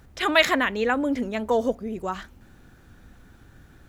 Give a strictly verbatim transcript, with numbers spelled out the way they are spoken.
ทำไมขนาดนี้แล้วมึงถึงยังโกหกอยู่อีกวะ